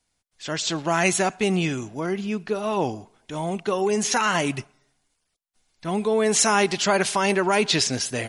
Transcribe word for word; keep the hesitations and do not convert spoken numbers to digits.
starts to rise up in you. Where do you go? Don't go inside. Don't go inside to try to find a righteousness there.